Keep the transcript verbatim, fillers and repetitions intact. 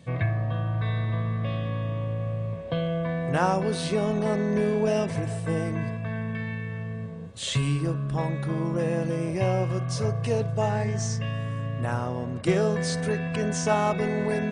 When I was young, I knew everything. She a punk who rarely ever took advice. Now I'm guilt-stricken, sobbing when